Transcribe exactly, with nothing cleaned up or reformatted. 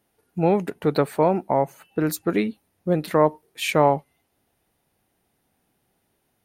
Moved to the firm of Pillsbury, Winthrop, Shaw.